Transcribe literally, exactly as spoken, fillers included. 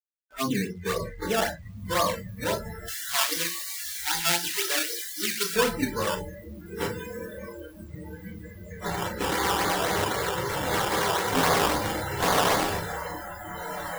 Bro, yeah, bro, what? I have to like, we support you, bro.